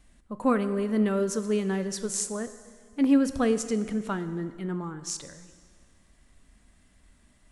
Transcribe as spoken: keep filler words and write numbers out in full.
Accordingly, the nose of Leonidas was slit, and he was placed in confinement in a monastery.